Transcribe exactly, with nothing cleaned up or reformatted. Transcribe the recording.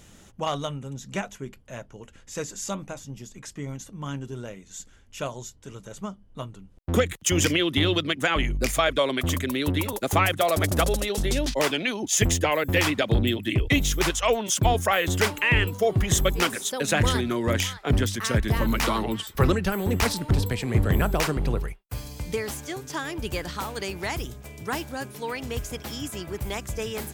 while London's Gatwick Airport says some passengers experienced minor delays. Charles de Ledesma, London. Quick, choose a meal deal with McValue. The five dollar McChicken meal deal, the five dollar McDouble meal deal, or the new six dollar Daily Double meal deal. Each with its own small fries, drink, and four-piece McNuggets. There's actually no rush. I'm just excited for McDonald's. For a limited time only, prices and participation may vary. Not valid for McDelivery. There's still time to get holiday ready. Right Rug Flooring makes it easy with next day installation.